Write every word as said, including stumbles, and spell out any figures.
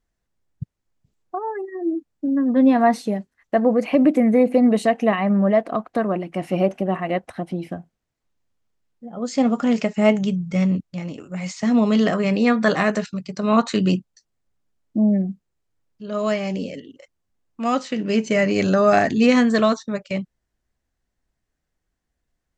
اه يعني إن الدنيا ماشية. طب وبتحبي تنزلي فين بشكل عام، مولات اكتر ولا كافيهات كده حاجات خفيفة؟ لا بصي، انا بكره الكافيهات جدا، يعني بحسها مملة قوي. يعني ايه افضل قاعدة في مكان؟ طب ما اقعد في البيت. امم. اللي هو يعني ال- ما اقعد في البيت، يعني اللي هو ليه هنزل اقعد في مكان؟